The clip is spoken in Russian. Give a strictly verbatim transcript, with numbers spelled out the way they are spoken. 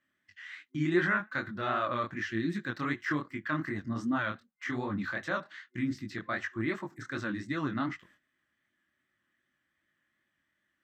Или же, когда э, пришли люди, которые четко и конкретно знают, чего они хотят, принесли тебе пачку рефов и сказали, сделай нам что